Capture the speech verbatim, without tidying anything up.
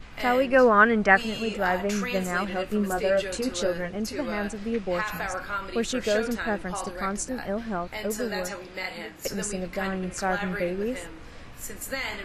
Shall we go on indefinitely we, driving uh, the now healthy mother of two children into the hands of the abortionist, where she goes in preference to constant ill health, overwork, witnessing of dying and starving babies? Since then,